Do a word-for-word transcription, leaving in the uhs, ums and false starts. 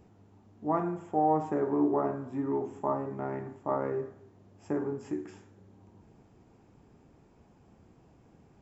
one four seven one zero five nine five seven six